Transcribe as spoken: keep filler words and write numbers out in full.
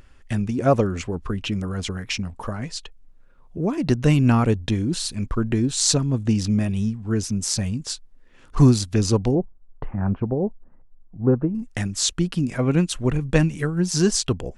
and the others were preaching the resurrection of Christ, why did they not adduce and produce some of these many risen saints whose visible, tangible, living, and speaking evidence would have been irresistible?